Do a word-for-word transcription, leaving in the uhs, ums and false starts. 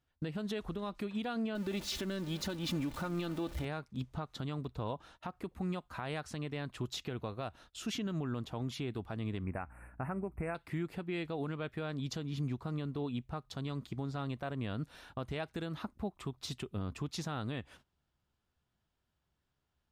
네, 현재 고등학교 일 학년들이 치르는 이천이십육 학년도 대학 입학 전형부터 학교폭력 가해 학생에 대한 조치 결과가 수시는 물론 정시에도 반영이 됩니다. 한국대학교육협의회가 오늘 발표한 이천이십육 학년도 입학 전형 기본사항에 따르면 대학들은 학폭 조치, 조치 사항을